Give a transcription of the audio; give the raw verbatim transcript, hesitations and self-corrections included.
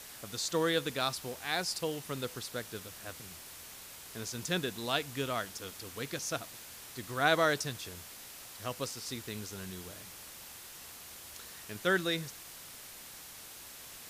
of the story of the gospel as told from the perspective of heaven. And it's intended, like good art, to, to wake us up, to grab our attention, to help us to see things in a new way. And thirdly,